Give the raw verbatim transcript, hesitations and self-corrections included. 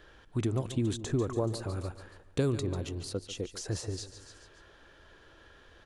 We do not use two at once, however. Don't imagine such excesses.